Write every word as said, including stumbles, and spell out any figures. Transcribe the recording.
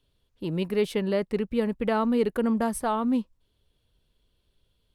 இமிக்ரேஷன்ல திருப்பி அனுப்பிடாம இருக்கணும்டா சாமி.